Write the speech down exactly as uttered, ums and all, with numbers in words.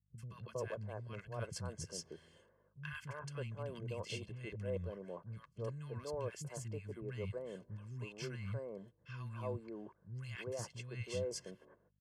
about what's happening, what are the consequences. After time, you don't need the paper anymore. Your, the neuroplasticity of your brain will retrain how you react to situations.